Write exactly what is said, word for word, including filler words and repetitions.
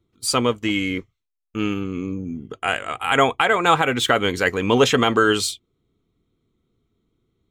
some of the mm, I, I don't I don't know how to describe them exactly. Militia members